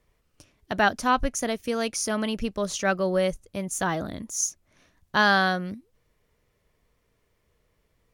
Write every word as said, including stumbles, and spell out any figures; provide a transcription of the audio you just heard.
about topics that I feel like so many people struggle with in silence. Um,